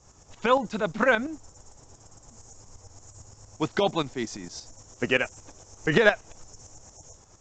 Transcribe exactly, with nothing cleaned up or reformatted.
filled to the brim with goblin faces. Forget it. Forget it.